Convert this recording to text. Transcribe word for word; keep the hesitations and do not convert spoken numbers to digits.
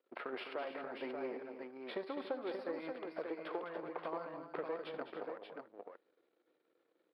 First Dragon of the Year. She has also received a Victorian Crime Prevention Award.